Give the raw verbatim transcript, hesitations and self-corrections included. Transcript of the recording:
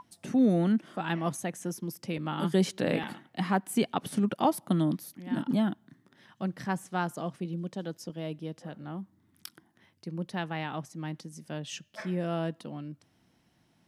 tun. Vor allem auch Sexismus-Thema. Richtig. Ja. Er hat sie absolut ausgenutzt. Ja. ja. Und krass war es auch, wie die Mutter dazu reagiert hat, ne? Die Mutter war ja auch, sie meinte, sie war schockiert und